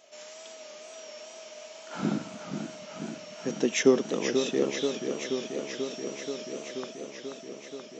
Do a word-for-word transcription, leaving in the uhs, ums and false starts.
Это чертово сердце.